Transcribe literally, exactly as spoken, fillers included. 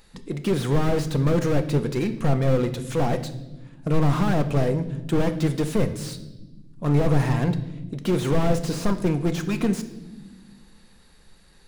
It gives rise to motor activity, primarily to flight, and on a higher plane to active defense. On the other hand, it gives rise to something which we can